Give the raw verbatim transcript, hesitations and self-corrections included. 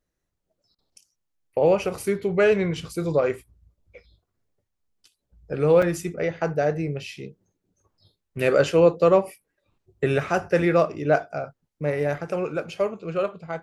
فهو شخصيته باين ان شخصيته ضعيفة، اللي هو يسيب اي حد عادي يمشيه، ما يبقاش هو الطرف اللي حتى ليه رأي. لا، ما يعني حتى لا، مش حوار مش هقول لك متحكم،